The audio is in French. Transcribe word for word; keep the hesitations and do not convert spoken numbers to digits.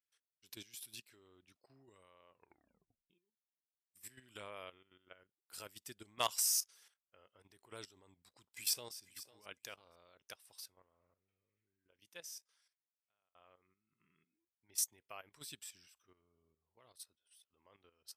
Je t'ai juste dit que du coup, heu, vu la la gravité de Mars, heu, un décollage demande beaucoup de puissance et du coup altère, heu, altère forcément la la vitesse. Hem, mais ce n'est pas impossible, c'est juste que voilà, ça ça demande, ça